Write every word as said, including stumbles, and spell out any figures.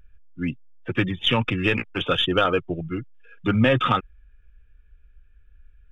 Oui, cette édition qui vient de s'achever avait pour but de mettre en